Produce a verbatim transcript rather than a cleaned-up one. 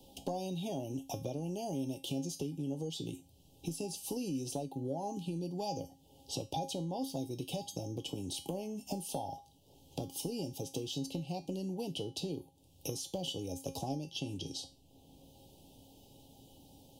Brian Heron, a veterinarian at Kansas State University. He says fleas like warm, humid weather, so pets are most likely to catch them between spring and fall. But flea infestations can happen in winter too, especially as the climate changes.